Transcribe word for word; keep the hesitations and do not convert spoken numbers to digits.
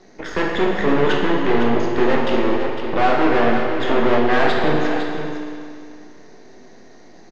Accepting promotional payments directly rather than through their national